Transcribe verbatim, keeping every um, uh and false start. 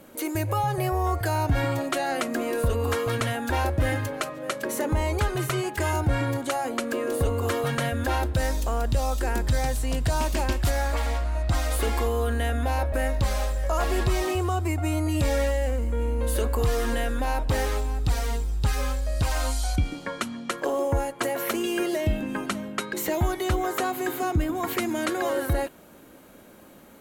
Timmy Bonnie will come and join me. So cool and my pen. Samanya Missy come and join me. So cool and my pen. Oh, dog, I crazy, gaga, cry. So cool and my pen. Oh, bibini, mo bibini, yeah. So cool and my pen. Oh, what a feeling. So what it was having for me, what for my nose.